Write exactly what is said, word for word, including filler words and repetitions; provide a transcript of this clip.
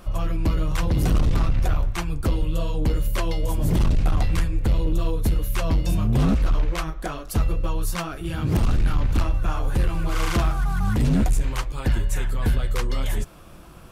All them other hoes that I locked out. I'ma go low with a foe, I'ma pop out. Man, go low to the floor with my block out. Rock out, talk about what's hot, yeah, I'm hot now. Pop out, hit 'em with a rock. Big nuts in my pocket, take off like a rocket.